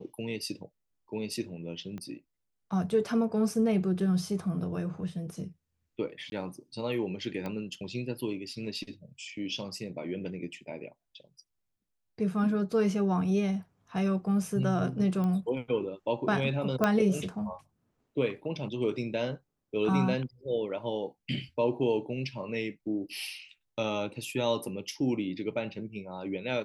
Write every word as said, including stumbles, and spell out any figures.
工业系统，工业系统的升级。哦，就是他们公司内部这种系统的维护升级。对，是这样子，相当于我们是给他们重新再做一个新的系统去上线，把原本那个取代掉，这样子。比方说做一些网页，还有公司的那种、嗯、所有的，包括因为他们管理系统，对，工厂就会有订单，有了订单之后，啊、然后包括工厂内部，呃，它需要怎么处理这个半成品啊，原料